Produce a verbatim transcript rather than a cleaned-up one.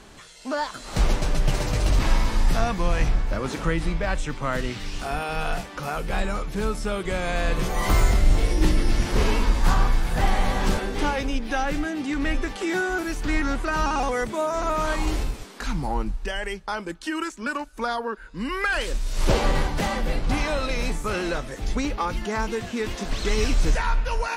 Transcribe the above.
Oh boy, that was a crazy bachelor party. Uh, Cloud Guy don't feel so good. Tiny Diamond, you make the cutest little flower boy. Come on, Daddy, I'm the cutest little flower man. Dearly beloved, we are gathered here today to stop the way.